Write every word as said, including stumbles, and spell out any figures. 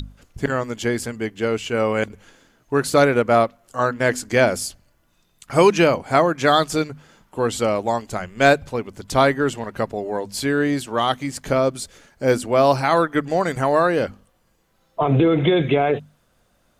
here on the Jason Big Joe Show, and we're excited about our next guest. Hojo, Howard Johnson, of course, a longtime Met, played with the Tigers, won a couple of World Series, Rockies, Cubs as well. Howard, good morning. How are you? I'm doing good, guys.